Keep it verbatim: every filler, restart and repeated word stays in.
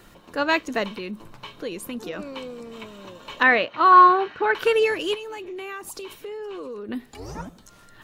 Go back to bed, dude. Please, thank you. Alright. Oh, poor kitty, you're eating like nasty food.